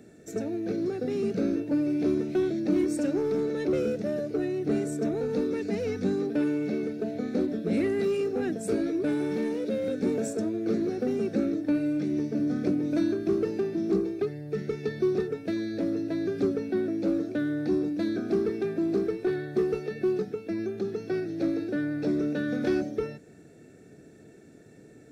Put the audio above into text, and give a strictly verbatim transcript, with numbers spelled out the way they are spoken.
Stole my baby away. They stole my baby away. They stole my baby away. Mary, what's the matter? They stole my baby